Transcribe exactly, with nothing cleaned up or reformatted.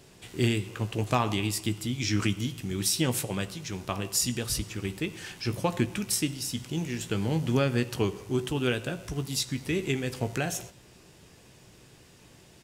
Et quand on parle des risques éthiques, juridiques, mais aussi informatiques, je vais vous parler de cybersécurité, je crois que toutes ces disciplines, justement, doivent être autour de la table pour discuter et mettre en place